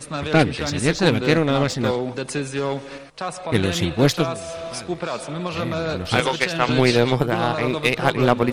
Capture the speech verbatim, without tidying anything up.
Tanto, sería se debatieron nada más y nada que los impuestos. Algo que está muy de moda en, en la política.